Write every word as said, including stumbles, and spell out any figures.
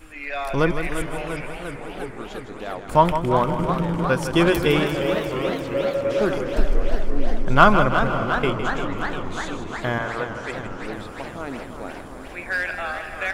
Limp, limp, limp, limp, limp. Funk one. Let's give it a thirty. And now I'm gonna put eight. And let's see. We heard uh